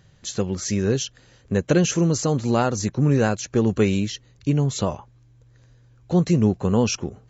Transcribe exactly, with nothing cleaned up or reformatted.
estabelecidas na transformação de lares e comunidades pelo país e não só. Continue conosco.